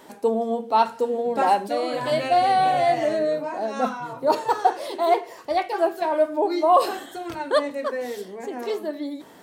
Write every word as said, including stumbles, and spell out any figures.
Partons, partons, partons, la mer est belle. Voilà. Rien qu'à de faire le mouvement. Oui, partons, la mer est belle. Voilà. C'est triste de vieillir.